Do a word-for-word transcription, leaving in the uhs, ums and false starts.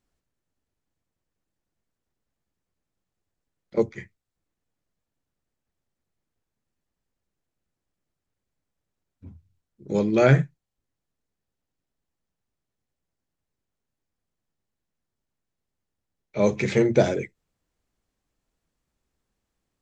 اوكي. والله. اوكي، فهمت عليك.